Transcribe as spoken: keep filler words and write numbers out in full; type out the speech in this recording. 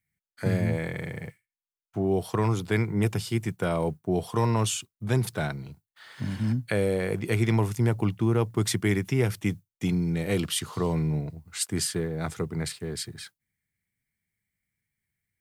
Mm-hmm. Ε, που ο χρόνος δεν, μια ταχύτητα όπου ο χρόνος δεν φτάνει. Mm-hmm. Ε, έχει δημορφωθεί μια κουλτούρα που εξυπηρετεί αυτή την έλλειψη χρόνου στις ε, ανθρώπινες σχέσεις.